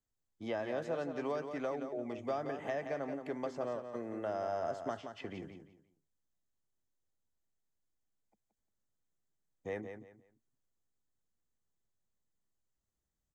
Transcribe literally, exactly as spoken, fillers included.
يعني مثلا دلوقتي لو مش بعمل حاجة أنا ممكن مثلا آه، أسمع شيرين. فاهم؟